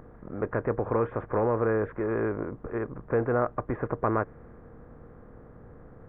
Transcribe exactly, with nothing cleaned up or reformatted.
με κάτι αποχρώσεις ασπρόμαυρες και ε, ε, φαίνεται ένα απίστευτα πανάκι.